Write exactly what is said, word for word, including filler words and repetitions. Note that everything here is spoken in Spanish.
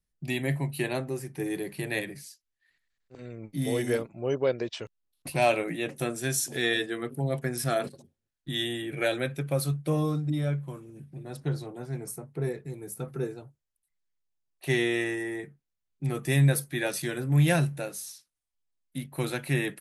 Dime con quién andas y te diré quién eres. Mm, muy bien, Y muy buen dicho. claro, y entonces eh, yo me pongo a pensar y realmente paso todo el día con unas personas en esta, pre- en esta presa que no tienen aspiraciones muy altas y cosa que